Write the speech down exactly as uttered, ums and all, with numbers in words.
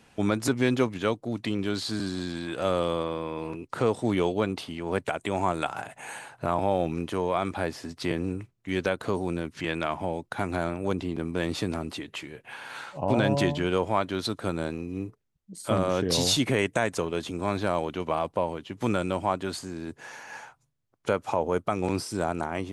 我们这边就比较固定，就是呃，客户有问题，我会打电话来，然后我们就安排时间约在客户那边，然后看看问题能不能现场解决。不能解决哦，的话，就是可能送呃机器修。可以带走的情况下，我就把它抱回去；不能的话，就是再跑回办公室啊，拿一些。